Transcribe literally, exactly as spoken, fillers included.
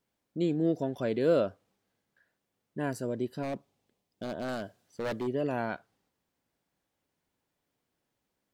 นี่หมู่ของข้อยเด้อน้าสวัสดีครับ อาอาสวัสดีเด้อล่ะ